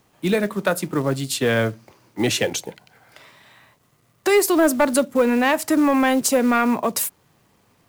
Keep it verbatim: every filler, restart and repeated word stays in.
Ile rekrutacji prowadzicie miesięcznie? To jest u nas bardzo płynne. W tym momencie mam od